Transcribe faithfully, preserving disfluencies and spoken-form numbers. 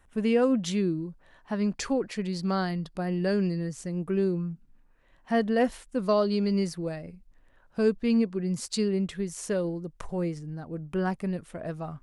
For the old Jew, having tortured his mind by loneliness and gloom, had left the volume in his way, hoping it would instill into his soul the poison that would blacken it forever.